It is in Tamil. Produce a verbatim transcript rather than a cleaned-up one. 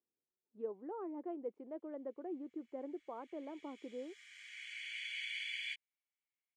எவ்வளோ அழகா இந்த சின்ன குழந்தை கூட யூடியூப் திறந்து பாட்டெல்லாம் பாக்குது.